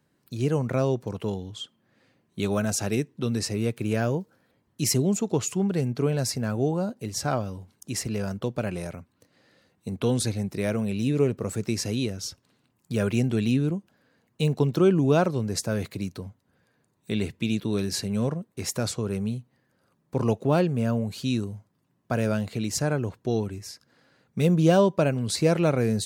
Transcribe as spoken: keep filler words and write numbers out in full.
y era honrado por todos. Llegó a Nazaret, donde se había criado, y según su costumbre entró en la sinagoga el sábado y se levantó para leer. Entonces le entregaron el libro del profeta Isaías, y abriendo el libro, encontró el lugar donde estaba escrito: El Espíritu del Señor está sobre mí, por lo cual me ha ungido para evangelizar a los pobres, me ha enviado para anunciar la redención